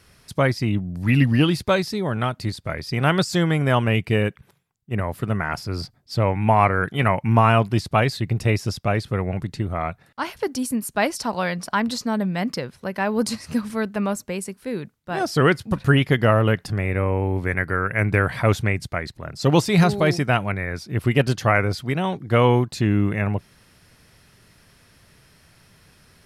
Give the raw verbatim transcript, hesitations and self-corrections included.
Spicy, really, really spicy, or not too spicy. And I'm assuming they'll make it, you know, for the masses. So moderate, you know, mildly spiced. So you can taste the spice, but it won't be too hot. I have a decent spice tolerance. I'm just not inventive. Like, I will just go for the most basic food. But yeah, so it's paprika, garlic, tomato, vinegar, and their house-made spice blend. So we'll see how Ooh. spicy that one is. If we get to try this, we don't go to Animal